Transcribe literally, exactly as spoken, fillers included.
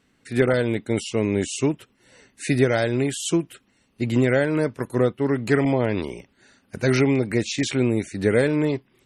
Федеральный конституционный суд, Федеральный суд и Генеральная прокуратура Германии, а также многочисленные федеральные